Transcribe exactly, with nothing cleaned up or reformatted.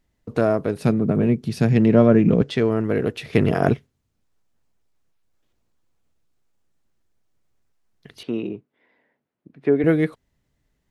Estaba pensando también en quizás en ir a Bariloche, weón, Bariloche es genial. Sí, yo creo que